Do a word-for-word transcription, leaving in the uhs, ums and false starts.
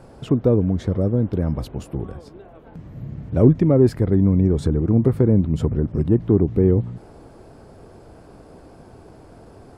resultado muy cerrado entre ambas posturas. La última vez que Reino Unido celebró un referéndum sobre el proyecto europeo